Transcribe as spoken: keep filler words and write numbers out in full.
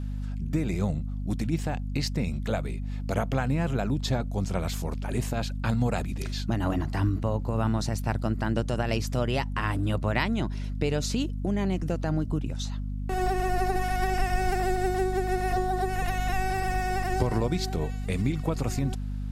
De León utiliza este enclave para planear la lucha contra las fortalezas almorávides. Bueno, bueno, tampoco vamos a estar contando toda la historia año por año, pero sí una anécdota muy curiosa. Por lo visto, en mil cuatrocientos